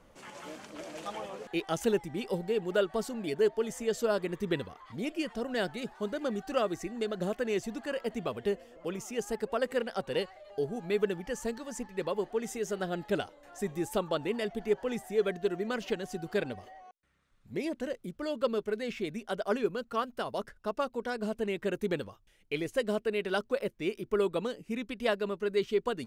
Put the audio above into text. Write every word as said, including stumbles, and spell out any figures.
ඒ අසල තිබී ඔහුගේ මුදල් පසුම්බියද පොලිසිය සොයාගෙන තිබෙනවා. මියගිය තරුණයාගේ හොඳම මිතුරා විසින් මෙම ඝාතනය සිදු කර ඇති බවට පොලිසිය සැක පළ කරන අතර ඔහු මෙවන විට සැඟව සිටින බව පොලිසිය සඳහන් කළා. සිද්ධිය සම්බන්ධයෙන් එල්පිටිය පොලිසිය වැඩිදුර විමර්ශන සිදු කරනවා. මේ අතර ඉපලෝගම ප්‍රදේශයේදී අද අලුයම කාන්තාවක් කපා කොටා ඝාතනය කර තිබෙනවා. එලෙස ඝාතනයට ලක්ව ඇත්තේ ඉපලෝගම හිරිපිටියාගම ප්‍රදේශයේ පදිංචි